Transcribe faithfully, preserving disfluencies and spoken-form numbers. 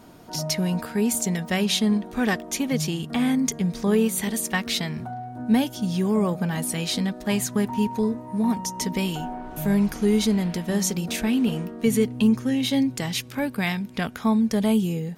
to increased innovation, productivity, and employee satisfaction. Make your organisation a place where people want to be. For inclusion and diversity training, visit inclusion dash program dot com dot a u.